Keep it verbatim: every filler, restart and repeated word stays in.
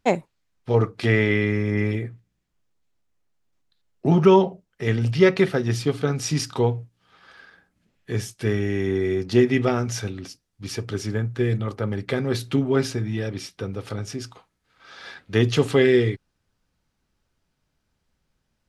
Eh, porque uno, el día que falleció Francisco, este J D Vance, el vicepresidente norteamericano, estuvo ese día visitando a Francisco. De hecho, fue